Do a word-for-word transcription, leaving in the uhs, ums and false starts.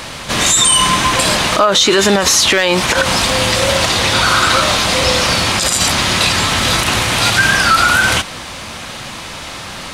Oh, she doesn't have strength.